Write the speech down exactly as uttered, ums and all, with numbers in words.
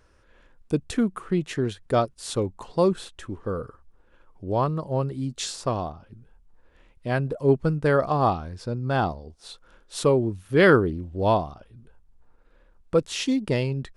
The two creatures got so close to her, one on each side, and opened their eyes and mouths so very wide. But she gained